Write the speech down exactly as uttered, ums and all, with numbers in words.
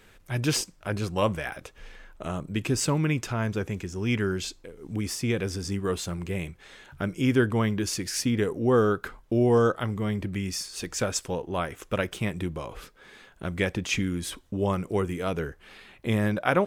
I just, I just love that. Um, because so many times I think as leaders, we see it as a zero-sum game. I'm either going to succeed at work or I'm going to be successful at life, but I can't do both. I've got to choose one or the other. And I don't